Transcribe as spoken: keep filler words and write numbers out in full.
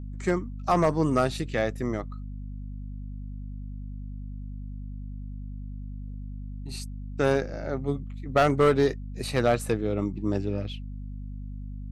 Hüküm ama bundan şikayetim yok. İşte bu ben böyle şeyler seviyorum, bilmeceler.